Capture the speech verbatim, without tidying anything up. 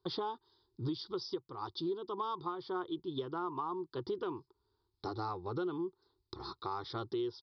भाषा विश्वस्य प्राचीनतमा भाषा इति यदा मां कथितं तदा वदनं प्राकाशते